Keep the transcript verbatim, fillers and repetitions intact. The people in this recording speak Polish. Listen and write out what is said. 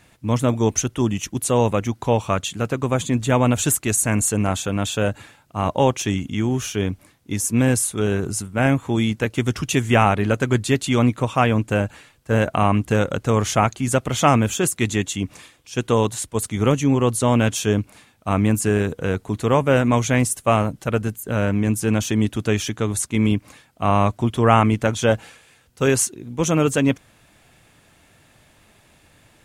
można go przytulić, ucałować, ukochać. Dlatego właśnie działa na wszystkie sensy nasze, nasze a, oczy i uszy, i zmysły, z węchu i takie wyczucie wiary. Dlatego dzieci, oni kochają te, te, um, te, te orszaki. Zapraszamy wszystkie dzieci, czy to z polskich rodzin urodzone, czy a, międzykulturowe małżeństwa, tradyc- między naszymi tutaj chicagowskimi a, kulturami. Także to jest Boże Narodzenie.